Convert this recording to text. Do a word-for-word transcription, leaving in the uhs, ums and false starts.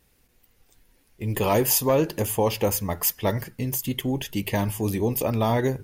In Greifswald erforscht das Max-Planck-Institut die Kernfusionsanlage